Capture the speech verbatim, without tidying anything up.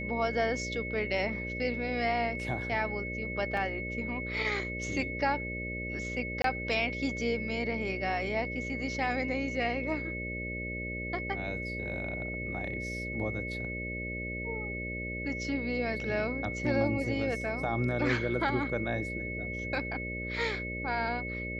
बहुत ज्यादा स्टूपिड है, फिर भी मैं क्या? क्या बोलती हूँ बता देती हूँ। सिक्का सिक्का पैंट की जेब में रहेगा या किसी दिशा में नहीं जाएगा। अच्छा, नाइस, बहुत अच्छा। कुछ भी मतलब, अपने चलो मन से मुझे ये बस बताओ। सामने वाले को गलत प्रूफ करना है इसलिए। हाँ,